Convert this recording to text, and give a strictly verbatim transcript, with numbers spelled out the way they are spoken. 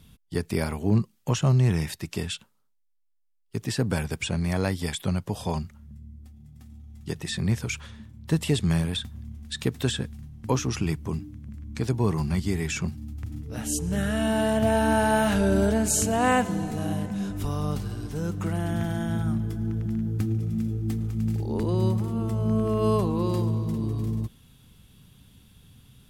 γιατί αργούν όσα ονειρεύτηκες, γιατί σε μπέρδεψαν οι αλλαγές των εποχών, γιατί συνήθως τέτοιες μέρες σκέπτεσαι όσους λείπουν και δεν μπορούν να γυρίσουν. Last night I heard a satellite fall to the ground. Oh,